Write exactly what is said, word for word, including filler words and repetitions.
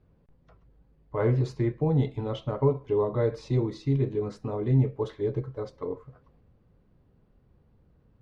Правительство Японии и наш народ прилагают все усилия для восстановления после этой катастрофы.